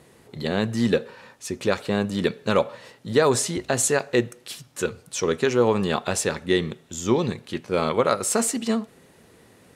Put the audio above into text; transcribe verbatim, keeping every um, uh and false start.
Il y a un deal. C'est clair qu'il y a un deal. Alors, il y a aussi Acer Headkit, sur lequel je vais revenir. Acer Game Zone, qui est un... Voilà, ça c'est bien.